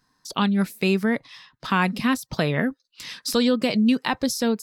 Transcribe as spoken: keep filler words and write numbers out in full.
on your favorite podcast player, so you'll get new episodes